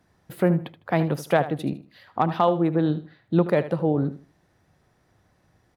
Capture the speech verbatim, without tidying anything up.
different kind of strategy on how we will look at the whole